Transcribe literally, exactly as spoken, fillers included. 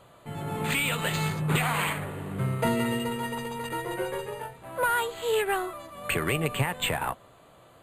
Feel this. Yeah. My hero. Purina Cat Chow.